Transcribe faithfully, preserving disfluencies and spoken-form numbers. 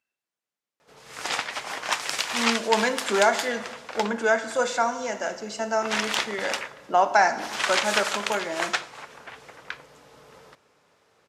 嗯，我们主要是我们主要是做商业的，就相当于是老板和他的合伙人。